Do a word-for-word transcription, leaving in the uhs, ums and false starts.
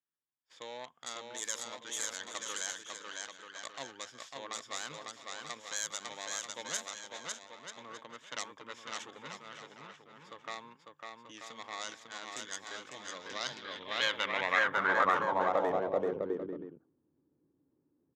så uh, blir det sånn at du kjører en kabriolet, kabriolet. Så alle som står langs veien, langs veien kan se hvem og hva det er som kommer. Og når du kommer frem til destinasjonen, så kan, så kan de som har uh, tilgang til området der, se hvem og hva det er.